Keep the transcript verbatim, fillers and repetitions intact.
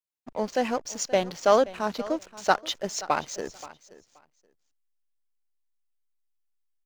also help suspend solid particles such as spices.